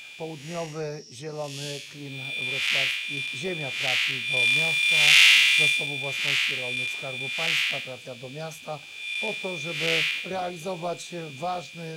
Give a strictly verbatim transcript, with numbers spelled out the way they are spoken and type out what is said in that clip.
Południowy Zielony Klin Wrocławski. Ziemia trafi do miasta, do Zasobu Własności Rolnych Skarbu Państwa, trafia do miasta po to, żeby realizować ważny